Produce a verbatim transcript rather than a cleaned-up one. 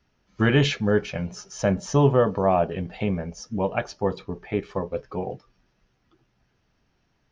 British merchants sent silver abroad in payments while exports were paid for with gold.